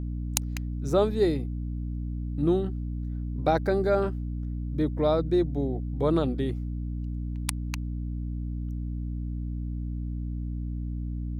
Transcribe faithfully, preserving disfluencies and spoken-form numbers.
Zanvie, num, bakanga, bekwa, bebo, bonande.